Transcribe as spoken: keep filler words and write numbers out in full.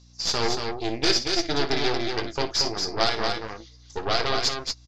So in this particular video, we've been focusing on the right arm. The right arm